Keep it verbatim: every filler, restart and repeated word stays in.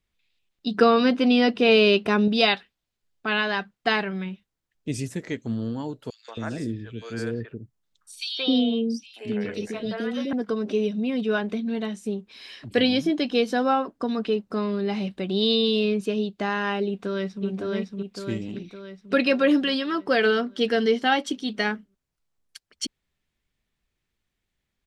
y cómo me he tenido que cambiar para adaptarme. Hiciste que como un autoanálisis, se podría decir. Sí, Sí, sí, me estoy Ok. preguntando como que, Dios mío, yo antes no era así. Pero yo Ya. siento que eso va como que con las experiencias y tal, y todo eso, ¿me entiendes? Sí. Porque, por ejemplo, yo me acuerdo que cuando yo estaba chiquita,